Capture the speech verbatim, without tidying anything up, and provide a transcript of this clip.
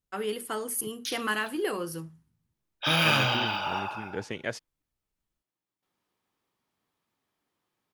e ele fala assim que é maravilhoso. É muito lindo, é muito lindo. Assim, assim